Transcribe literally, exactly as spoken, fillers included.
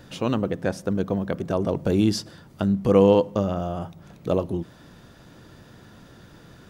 Són, en aquest cas també com a capital del país, en pro eh, de la cultura.